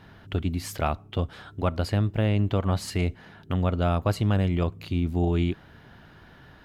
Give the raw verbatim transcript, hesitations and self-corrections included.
di distratto, guarda sempre intorno a sé, non guarda quasi mai negli occhi voi.